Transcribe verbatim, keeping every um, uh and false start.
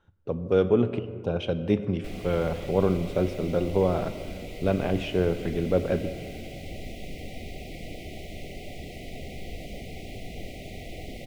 طب بقول لك إيه، انت شدتني في حوار المسلسل ده اللي هو لن اعيش في جلباب ابي.